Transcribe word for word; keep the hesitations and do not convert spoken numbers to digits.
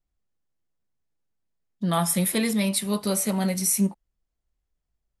Nossa, infelizmente voltou a semana de cinco.